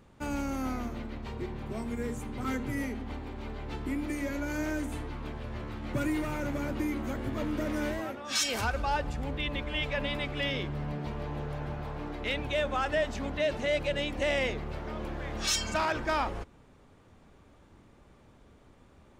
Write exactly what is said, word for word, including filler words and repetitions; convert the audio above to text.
Congress party INDI alliance परिवारवादी गठबंधन है कि हर बात झूठी निकली कि नहीं निकली, इनके वादे झूठे थे कि नहीं थे। साल का